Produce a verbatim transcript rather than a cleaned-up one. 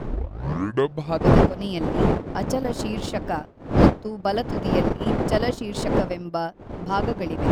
ಎಡಭಾಗದ ಕೊನೆಯಲ್ಲಿ ಅಚಲ ಶೀರ್ಷಕ ಮತ್ತು ಬಲತುದಿಯಲ್ಲಿ ಚಲ ಶೀರ್ಷಕವೆಂಬ ಭಾಗಗಳಿವೆ.